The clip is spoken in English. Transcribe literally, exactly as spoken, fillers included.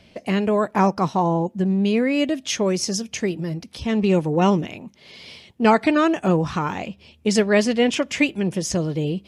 and or alcohol, the myriad of choices of treatment can be overwhelming. Narconon Ojai is a residential treatment facility